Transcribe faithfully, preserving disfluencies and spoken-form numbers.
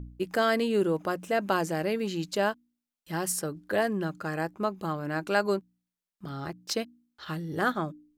America आनी युरोपांतल्या बाजाराविशींच्या ह्या सगळ्या नकारात्मक भावनांक लागून मातशें हाल्लां हांव.